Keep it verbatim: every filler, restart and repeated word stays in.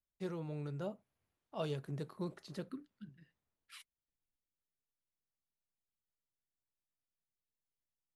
회로 먹는다? 아, 야, 근데 그거 진짜 끔찍한데.